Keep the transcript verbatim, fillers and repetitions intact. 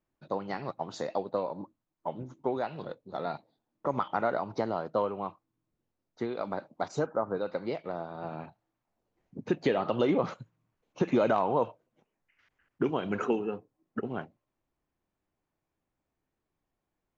tôi nhắn là ông sẽ auto, ông, ông cố gắng là, gọi là có mặt ở đó để ông trả lời tôi, đúng không? Chứ bà, bà sếp đâu thì tôi cảm giác là thích chơi đòn tâm lý không? Thích gửi đòn đúng không? Đúng rồi, mình khu luôn. Đúng rồi.